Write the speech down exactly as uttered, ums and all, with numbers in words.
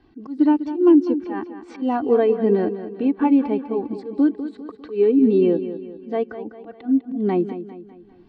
गुजराती मानसिफ्रा सिला उरायहोनो बे फालिथायखौ जोबोद उसुखुथुयै नेयो, जायखौ पतंग बुंनाय जायो।